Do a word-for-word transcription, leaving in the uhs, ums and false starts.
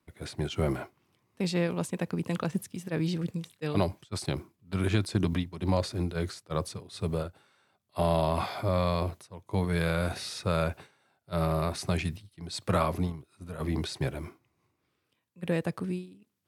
také směřujeme. Takže vlastně takový ten klasický zdravý životní styl. Ano, přesně. Držet si dobrý body mass index, starat se o sebe a uh, celkově se uh, snažit jít tím správným zdravým směrem. Kdo je takový